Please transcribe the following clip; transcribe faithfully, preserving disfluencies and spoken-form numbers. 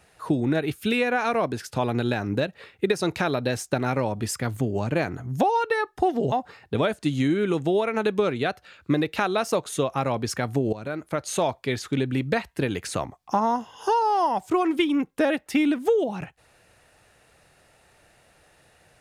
i flera arabisktalande länder i det som kallades den arabiska våren. Var det på vår? Det var efter jul och våren hade börjat, men det kallas också arabiska våren för att saker skulle bli bättre liksom. Aha, från vinter till vår.